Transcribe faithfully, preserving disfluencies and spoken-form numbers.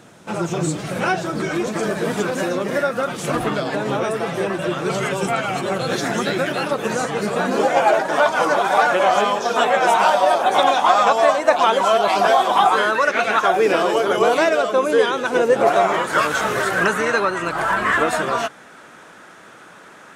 ايدك معلش انا بقول لك احنا متعوبين اهو ما مالنا متعوبين يا عم احنا نزلنا نزل ايدك بعد اذنك.